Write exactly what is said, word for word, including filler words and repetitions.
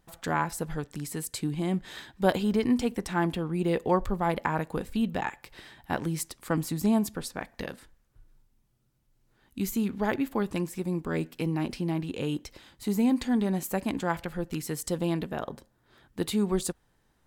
drafts of her thesis to him, but he didn't take the time to read it or provide adequate feedback, at least from Suzanne's perspective. You see, right before Thanksgiving break in nineteen ninety-eight, Suzanne turned in a second draft of her thesis to Van de Velde. The two were